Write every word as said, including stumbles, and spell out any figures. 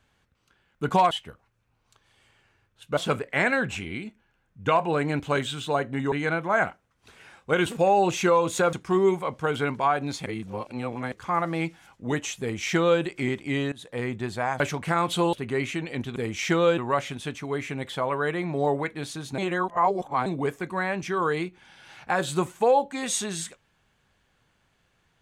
The cost of energy doubling in places like New York and Atlanta. Latest polls show seven approve of President Biden's economy, which they should. It is a disaster. Special counsel investigation into the they should. The Russian situation accelerating. More witnesses later with the grand jury as the focus is